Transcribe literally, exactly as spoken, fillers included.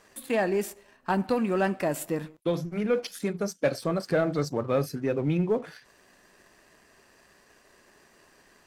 Industriales, Antonio Lancaster. dos mil ochocientas personas quedaron resguardadas el día domingo.